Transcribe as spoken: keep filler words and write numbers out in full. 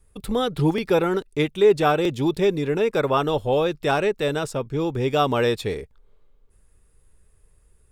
જૂથમાં ધ્રુવીકરણ એટલે જ્યારે જૂથે નિર્ણય કરવાનો હોય ત્યારે તેના સભ્યો ભેગા મળે છે.